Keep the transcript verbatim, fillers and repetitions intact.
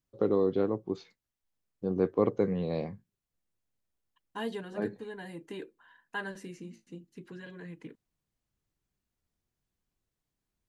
pero ya lo puse. Y el deporte ni idea. Ay, yo no sé qué Ay, puse en adjetivo. Ah, no, sí, sí, sí, sí puse algún adjetivo.